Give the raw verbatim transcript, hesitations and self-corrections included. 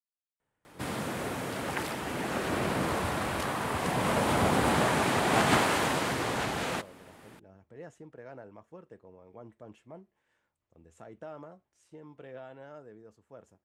Las peleas siempre gana el más fuerte, como en One Punch Man, donde Saitama siempre gana debido a su fuerza.